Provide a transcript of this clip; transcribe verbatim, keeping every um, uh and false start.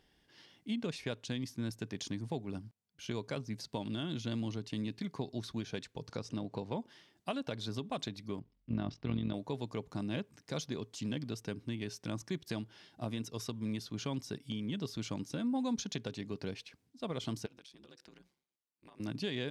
i doświadczeń synestetycznych w ogóle. Przy okazji wspomnę, że możecie nie tylko usłyszeć podcast naukowo, ale także zobaczyć go. Na stronie naukowo kropka net każdy odcinek dostępny jest z transkrypcją, a więc osoby niesłyszące i niedosłyszące mogą przeczytać jego treść. Zapraszam serdecznie do lektury. Mam nadzieję,